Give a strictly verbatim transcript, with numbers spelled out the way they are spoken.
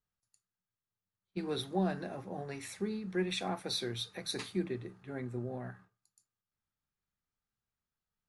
He was one of only three British officers executed during the war.